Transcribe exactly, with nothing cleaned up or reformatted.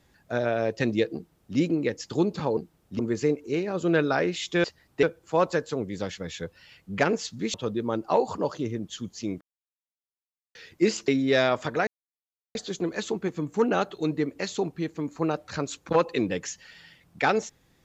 äh, tendierten, liegen jetzt drunter und wir sehen eher so eine leichte Fortsetzung dieser Schwäche. Ganz wichtig, den man auch noch hier hinzuziehen kann, ist der Vergleich zwischen dem S und P fünfhundert und dem S und P fünfhundert Transportindex. Ganz